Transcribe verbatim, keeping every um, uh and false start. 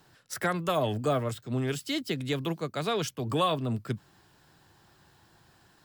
скандал в Гарвардском университете, где вдруг оказалось, что главным